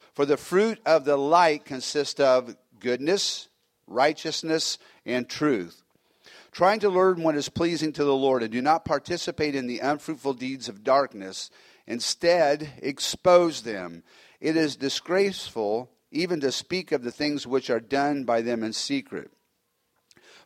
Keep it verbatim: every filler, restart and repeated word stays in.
For the fruit of the light consists of goodness, righteousness, and truth. Trying to learn what is pleasing to the Lord, and do not participate in the unfruitful deeds of darkness. Instead, expose them. It is disgraceful even to speak of the things which are done by them in secret.